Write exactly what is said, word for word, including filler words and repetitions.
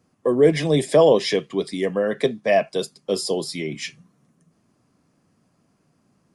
Originally fellowshipped with the American Baptist Association.